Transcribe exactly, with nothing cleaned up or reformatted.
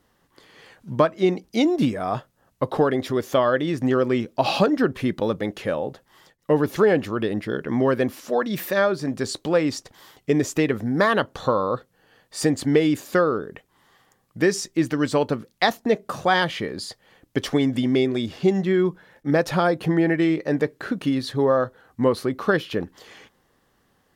But in India, according to authorities, nearly one hundred people have been killed, over three hundred injured, and more than forty thousand displaced in the state of Manipur since May third. This is the result of ethnic clashes between the mainly Hindu Meitei community and the Kukis, who are mostly Christian.